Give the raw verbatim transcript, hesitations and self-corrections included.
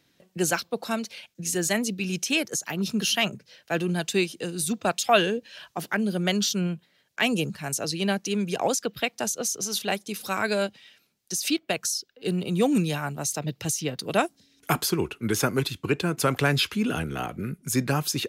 gesagt bekommt, diese Sensibilität ist eigentlich ein Geschenk, weil du natürlich äh, super toll auf andere Menschen eingehen kannst. Also je nachdem, wie ausgeprägt das ist, ist es vielleicht die Frage des Feedbacks in, in jungen Jahren, was damit passiert, oder? Absolut. Und deshalb möchte ich Britta zu einem kleinen Spiel einladen. Sie darf sich